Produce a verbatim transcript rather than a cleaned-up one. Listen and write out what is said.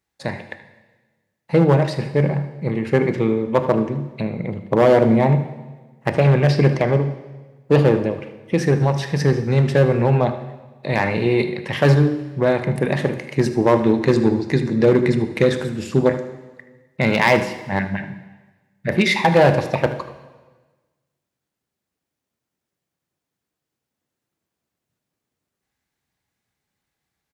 سهل. هو نفس الفرقة اللي فرقة البطل دي يعني البايرن يعني هتعمل نفس اللي بتعمله وياخد الدوري. خسرت ماتش، خسرت اتنين بسبب إن هما يعني إيه تخاذلوا، لكن في الآخر كسبوا برضه، كسبوا كسبوا الدوري وكسبوا الكاس وكسبوا السوبر. يعني عادي يعني مفيش حاجة تستحق.